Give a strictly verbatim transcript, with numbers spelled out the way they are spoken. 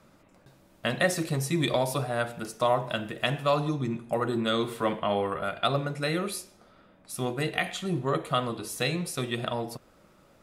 And as you can see, we also have the start and the end value we already know from our uh, element layers. So they actually work kind of the same. So you also